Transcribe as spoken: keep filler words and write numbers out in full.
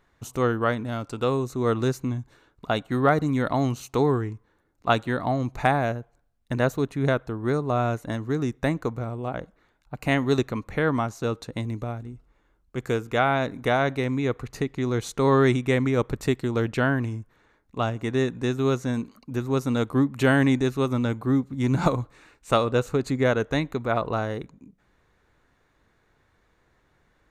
story right now. To those who are listening, like, you're writing your own story, like your own path. And that's what you have to realize and really think about. Like, I can't really compare myself to anybody, because God, God gave me a particular story. He gave me a particular journey. Like, it, it this wasn't, this wasn't a group journey. This wasn't a group, you know, so that's what you got to think about. Like,